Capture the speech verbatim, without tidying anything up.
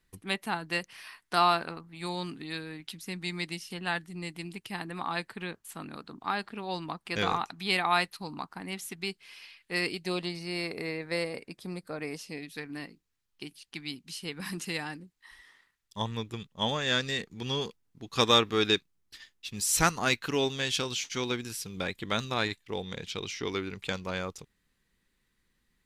Metalde daha e, yoğun, e, kimsenin bilmediği şeyler dinlediğimde kendimi aykırı sanıyordum. Aykırı olmak ya da Evet. a- bir yere ait olmak. Hani hepsi bir e, ideoloji e, ve kimlik arayışı üzerine geç gibi bir şey bence yani. Anladım ama yani bunu bu kadar böyle, şimdi sen aykırı olmaya çalışıyor olabilirsin belki. Ben de aykırı olmaya çalışıyor olabilirim kendi hayatım.